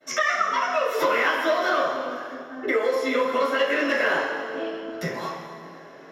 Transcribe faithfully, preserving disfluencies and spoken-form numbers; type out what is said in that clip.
そりゃそうだろ。両親を殺されてるんだから。でも